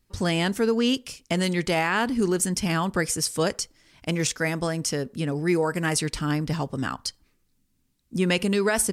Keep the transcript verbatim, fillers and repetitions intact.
plan for the week, and then your dad who lives in town breaks his foot and you're scrambling to, you know, reorganize your time to help him out. You make a new recipe